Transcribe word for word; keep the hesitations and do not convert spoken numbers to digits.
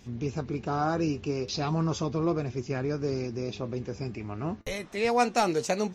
empiece a aplicar y que seamos nosotros los beneficiarios de, de esos veinte céntimos, ¿no? Eh, estoy aguantando, echando un